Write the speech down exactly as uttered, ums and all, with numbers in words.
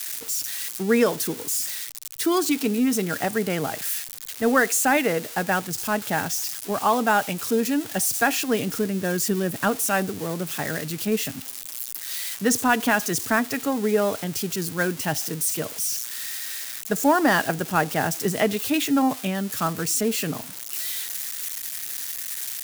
real tools, tools you can use in your everyday life. Now, we're excited about this podcast. We're all about inclusion, especially including those who live outside the world of higher education. This podcast is practical, real, and teaches road-tested skills. The format of the podcast is educational and conversational.